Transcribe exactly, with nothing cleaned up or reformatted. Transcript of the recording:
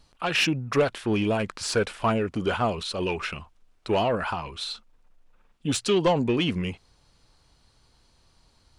I should dreadfully like to set fire to the house, Alosha. To our house. You still don't believe me?